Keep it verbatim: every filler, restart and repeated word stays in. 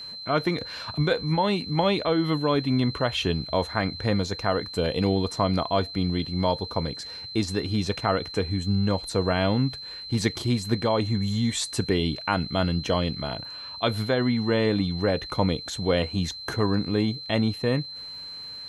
I think my my overriding impression of Hank Pym as a character in all the time that I've been reading Marvel Comics is that he's a character who's not around. He's a he's the guy who used to be Ant-Man and Giant Man. I've very rarely read comics where he's currently anything.